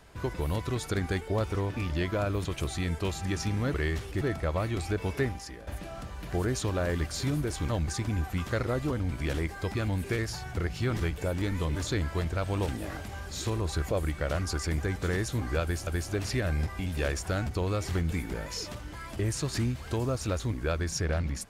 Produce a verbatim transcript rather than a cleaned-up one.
con otros treinta y cuatro y llega a los ochocientos diecinueve que de caballos de potencia. Por eso la elección de su nombre significa rayo en un dialecto piamontés, región de Italia en donde se encuentra Bolonia. Solo se fabricarán sesenta y tres unidades desde el Sian, y ya están todas vendidas. Eso sí, todas las unidades serán distintas.